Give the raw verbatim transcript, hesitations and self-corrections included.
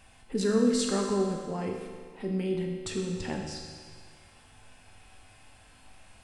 His early struggle with life had made him too intense.